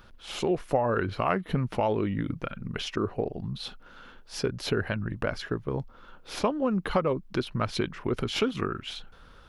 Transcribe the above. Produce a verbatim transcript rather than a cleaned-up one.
"So far as I can follow you, then, Mister Holmes," said Sir Henry Baskerville, "someone cut out this message with a scissors."